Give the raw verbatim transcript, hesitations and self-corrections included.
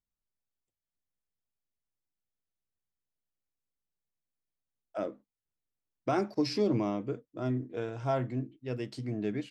Ben koşuyorum abi. Ben e, her gün ya da iki günde bir